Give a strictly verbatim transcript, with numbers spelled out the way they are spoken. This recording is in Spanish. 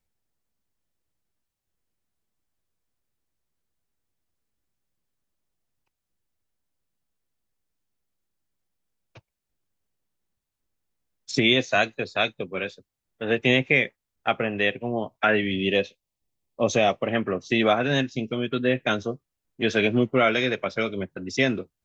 Sí, exacto, exacto, por eso. Entonces tienes que aprender como a dividir eso. O sea, por ejemplo, si vas a tener cinco minutos de descanso, yo sé que es muy probable que te pase lo que me estás diciendo.